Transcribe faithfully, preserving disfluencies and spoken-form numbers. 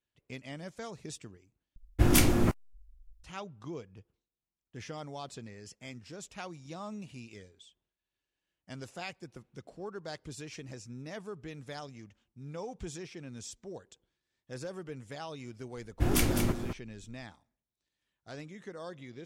in N F L history how good Deshaun Watson is and just how young he is. And the fact that the, the quarterback position has never been valued, no position in the sport has ever been valued the way the quarterback position is now. I think you could argue this